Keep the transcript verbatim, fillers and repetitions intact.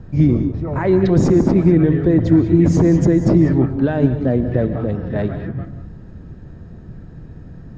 Hayi incosi yephikile mfethu i-sensitive blind blind blind blind blind